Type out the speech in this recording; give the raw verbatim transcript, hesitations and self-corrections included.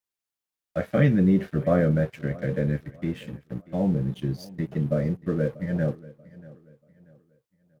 I find the need for biometric identification from palm images taken by infrared handheld